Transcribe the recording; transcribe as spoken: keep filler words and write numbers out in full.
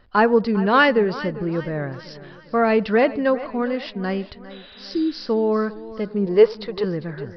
I will do neither, said Bleoberis, for I dread no Cornish knight, sea sore, that me list to deliver her.